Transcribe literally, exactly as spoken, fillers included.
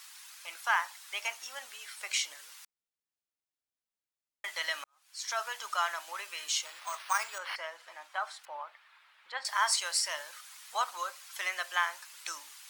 In fact, they can even be fictional. Dilemma, struggle to garner motivation, or find yourself in a tough spot, just ask yourself, what would fill in the blank do?